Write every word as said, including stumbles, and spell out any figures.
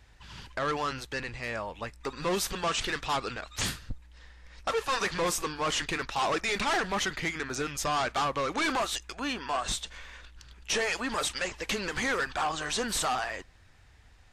Everyone's been inhaled. Like, the most of the Mushroom Kingdom population. No. That'd be fun, like, most of the Mushroom Kingdom pop. Like, the entire Mushroom Kingdom is inside. Bowser be like, we must, we must, Jay, we must make the kingdom here, and Bowser's inside.